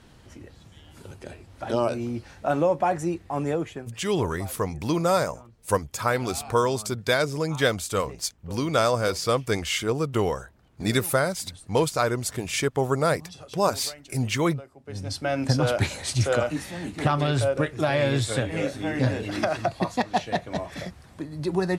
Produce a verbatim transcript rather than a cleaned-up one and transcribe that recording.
See this? Okay. Bagsy. I love Bagsy on the ocean. Jewelry from Blue Nile. From timeless pearls to dazzling gemstones, Blue Nile has something she'll adore. Need it fast? Most items can ship overnight. Plus, enjoy... Businessmen there must be. You've got plumbers, bricklayers. It's very good. It's impossible to shake them off. Were they